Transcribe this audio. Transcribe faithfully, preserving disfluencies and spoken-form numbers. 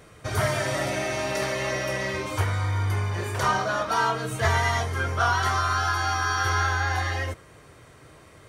It's all about a sacrifice.